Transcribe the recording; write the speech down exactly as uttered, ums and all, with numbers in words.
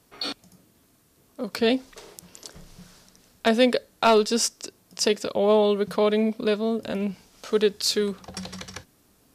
Okay. I think I'll just take the overall recording level and put it to